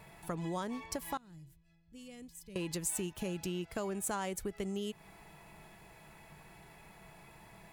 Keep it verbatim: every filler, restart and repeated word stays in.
from one to five. The end stage of C K D coincides with the need